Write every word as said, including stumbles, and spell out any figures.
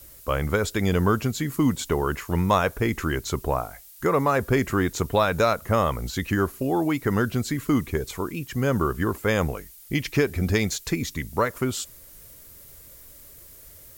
by investing in emergency food storage from My Patriot Supply. Go to my patriot supply dot com and secure four-week emergency food kits for each member of your family. Each kit contains tasty breakfast,